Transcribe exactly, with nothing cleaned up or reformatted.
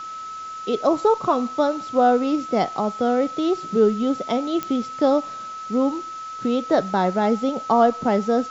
It also confirms worries that authorities will use any fiscal room created by rising oil prices